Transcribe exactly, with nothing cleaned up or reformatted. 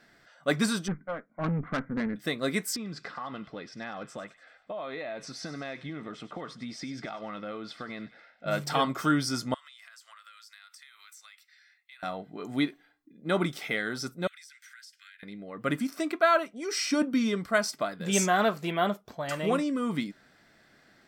Like, this is just an unprecedented thing. Like, it seems commonplace now. It's like, oh, yeah, it's a cinematic universe. Of course, D C's got one of those. Friggin' uh, Tom Cruise's Mummy has one of those now, too. It's like, you know, we nobody cares. Nobody's impressed by it anymore. But if you think about it, you should be impressed by this. The amount of, the amount of planning. twenty movies.